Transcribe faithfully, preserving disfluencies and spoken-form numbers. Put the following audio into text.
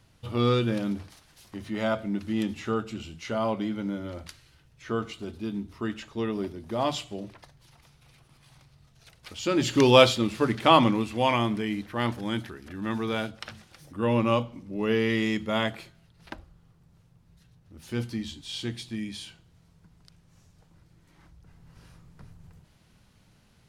Hood, and if you happen to be in church as a child, even in a church that didn't preach clearly the gospel, a Sunday school lesson that was pretty common was one on the triumphal entry. You remember that growing up way back in the fifties and sixties?